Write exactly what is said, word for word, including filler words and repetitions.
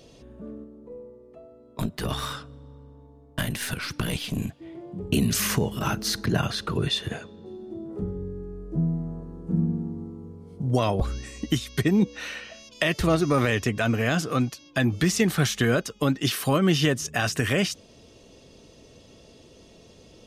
Und doch ein Versprechen in Vorratsglasgröße. Wow, ich bin etwas überwältigt, Andreas, und ein bisschen verstört. Und ich freue mich jetzt erst recht,